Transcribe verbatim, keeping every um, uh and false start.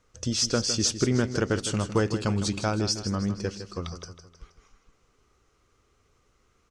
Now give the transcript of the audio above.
L'artista si esprime attraverso una poetica musicale estremamente articolata.